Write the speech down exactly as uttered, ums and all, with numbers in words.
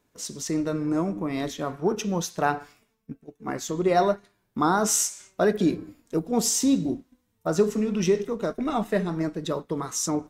Se você ainda não conhece, já vou te mostrar um pouco mais sobre ela. Mas, olha aqui, eu consigo fazer o funil do jeito que eu quero. Como é uma ferramenta de automação